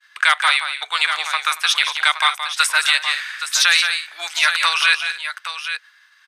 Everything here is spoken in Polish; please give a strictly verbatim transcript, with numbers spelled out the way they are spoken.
Gapa i ogólnie było fantastycznie od Gapa, w zasadzie trzej główni aktorzy